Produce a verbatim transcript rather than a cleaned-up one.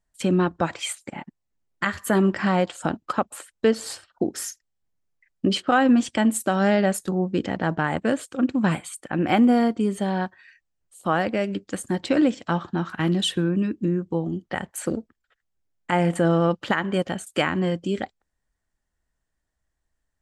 Thema Bodyscan. Achtsamkeit von Kopf bis Fuß. Und ich freue mich ganz doll, dass du wieder dabei bist und du weißt, am Ende dieser Folge gibt es natürlich auch noch eine schöne Übung dazu. Also plan dir das gerne direkt.